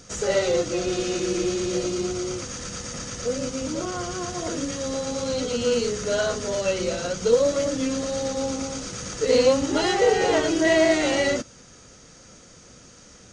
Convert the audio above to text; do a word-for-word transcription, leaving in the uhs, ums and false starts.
Рідна моя доню, ти мене